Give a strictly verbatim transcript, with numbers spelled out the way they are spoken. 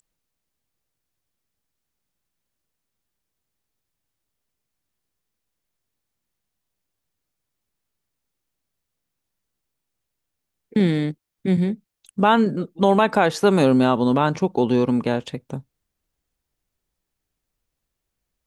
Hmm. Hı hı. Ben normal karşılamıyorum ya bunu. Ben çok oluyorum gerçekten.